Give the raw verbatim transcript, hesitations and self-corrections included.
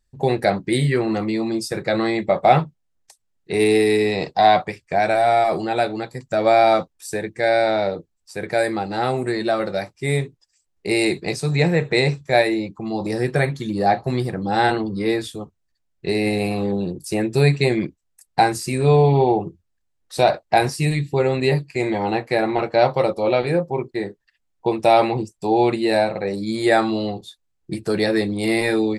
con Campillo, un amigo muy cercano de mi papá, eh, a pescar a una laguna que estaba cerca, cerca de Manaure. Y la verdad es que eh, esos días de pesca y como días de tranquilidad con mis hermanos y eso, eh, siento de que han sido, o sea, han sido y fueron días que me van a quedar marcadas para toda la vida porque contábamos historias, reíamos, historias de miedo,